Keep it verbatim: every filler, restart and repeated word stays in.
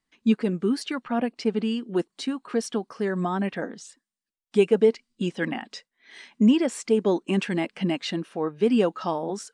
You can boost your productivity with two crystal clear monitors. Gigabit Ethernet. Need a stable internet connection for video calls